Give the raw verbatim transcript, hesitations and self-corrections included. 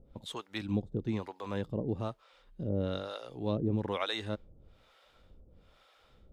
مقصود بالمقتطين ربما يقرأها ويمر عليها